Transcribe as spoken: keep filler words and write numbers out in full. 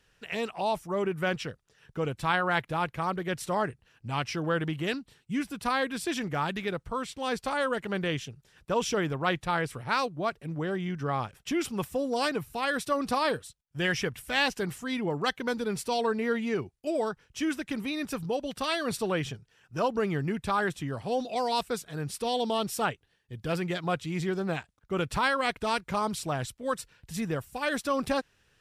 and off-road adventure. Go to Tire Rack dot com to get started. Not sure where to begin? Use the Tire Decision Guide to get a personalized tire recommendation. They'll show you the right tires for how, what, and where you drive. Choose from the full line of Firestone tires. They're shipped fast and free to a recommended installer near you. Or choose the convenience of mobile tire installation. They'll bring your new tires to your home or office and install them on site. It doesn't get much easier than that. Go to Tire Rack dot com slash sports to see their Firestone test.